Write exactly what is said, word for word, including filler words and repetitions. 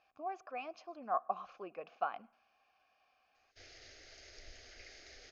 Laura's grandchildren are awfully good fun.